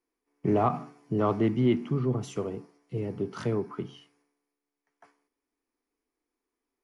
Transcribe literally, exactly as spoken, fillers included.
Là, leur débit est toujours assuré et à de très hauts prix.